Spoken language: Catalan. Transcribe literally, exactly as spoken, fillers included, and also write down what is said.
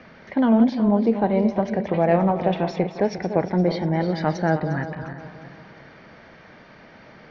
Els canelons són molt diferents dels que trobareu en altres receptes que porten beixamel o salsa de tomata.